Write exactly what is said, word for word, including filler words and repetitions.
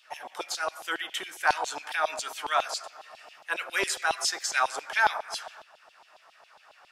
and puts out thirty-two thousand pounds of thrust, and it weighs about six thousand pounds.